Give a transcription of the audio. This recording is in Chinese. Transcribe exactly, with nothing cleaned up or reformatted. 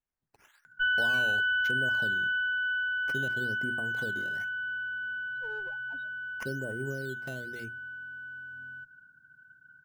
哇哦，真的很，真的很有地方特点哎，真的，因为在那